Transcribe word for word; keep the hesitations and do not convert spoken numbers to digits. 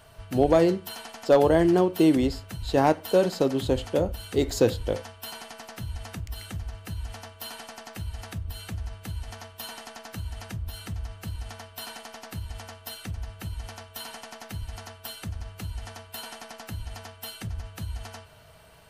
Mobile चौऱ्याण्णव तेवीस शहात्तर सदुसष्ट एकसष्ट।